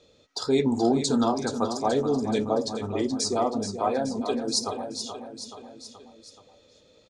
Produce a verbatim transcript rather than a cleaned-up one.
Treben wohnte nach der Vertreibung in den weiteren Lebensjahren in Bayern und in Österreich.